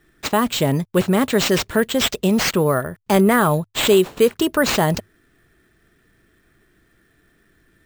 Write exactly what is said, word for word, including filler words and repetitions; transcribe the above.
satisfaction with mattresses purchased in-store. And now, save fifty percent